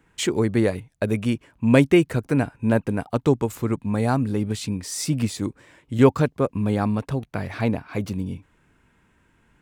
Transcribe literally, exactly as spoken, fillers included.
ꯁꯨ ꯑꯣꯏꯕ ꯌꯥꯏ ꯑꯗꯒꯤ ꯃꯩꯇꯩ ꯈꯛꯇꯅ ꯅꯠꯇꯅ ꯑꯇꯣꯞꯄ ꯐꯨꯔꯨꯞ ꯃꯌꯥꯝ ꯂꯩꯕꯁꯤꯡ ꯁꯤꯒꯤꯁꯨ ꯌꯣꯛꯈꯠꯄ ꯃꯌꯥꯝ ꯃꯊꯧ ꯇꯥꯏ ꯍꯥꯏꯅ ꯍꯥꯏꯖꯅꯤꯡꯏ꯫